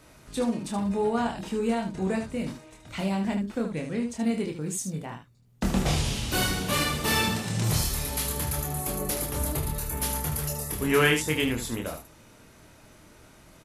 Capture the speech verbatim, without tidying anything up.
각종 정보와 교양, 오락 등 다양한 프로그램을 전해드리고 있습니다. 브이오에이 세계뉴스입니다.